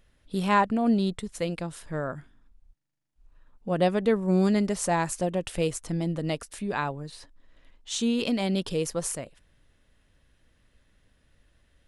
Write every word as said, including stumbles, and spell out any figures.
He had no need to think of her. Whatever the ruin and disaster that faced him in the next few hours, she in any case was safe.